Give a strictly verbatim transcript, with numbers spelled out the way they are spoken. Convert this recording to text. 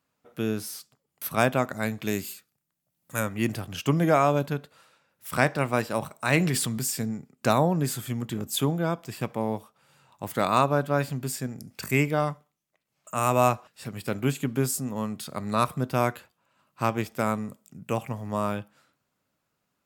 bis Freitag eigentlich ähm, jeden Tag eine Stunde gearbeitet. Freitag war ich auch eigentlich so ein bisschen down, nicht so viel Motivation gehabt. Ich habe auch auf der Arbeit war ich ein bisschen träger, aber ich habe mich dann durchgebissen und am Nachmittag habe ich dann doch nochmal